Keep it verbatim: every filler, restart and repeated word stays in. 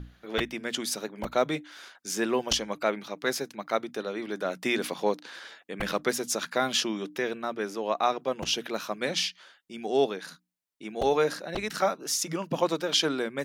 והייתי מת שהוא ישחק במכבי, זה לא מה שמכבי מחפשת, מכבי תל אביב לדעתי לפחות, מחפשת שחקן שהוא יותר נע באזור הארבע, נושק לחמש, עם אורך, עם אורך, אני אגיד לך, סגנון פחות או יותר של